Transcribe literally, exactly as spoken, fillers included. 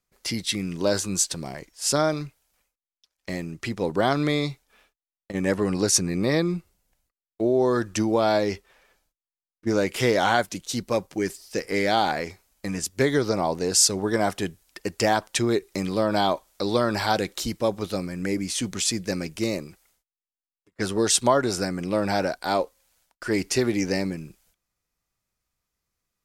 teaching lessons to my son and people around me and everyone listening in? Or do I be like, hey, I have to keep up with the A I and it's bigger than all this, so we're going to have to adapt to it and learn out, learn how to keep up with them and maybe supersede them again because we're smart as them and learn how to out creativity them and